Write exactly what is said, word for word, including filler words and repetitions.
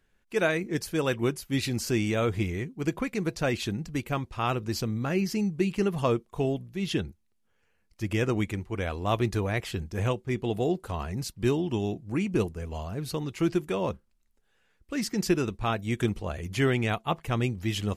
G'day, it's Phil Edwards, Vision C E O here, with a quick invitation to become part of this amazing beacon of hope called Vision. Together we can put our love into action to help people of all kinds build or rebuild their lives on the truth of God. Please consider the part you can play during our upcoming Vision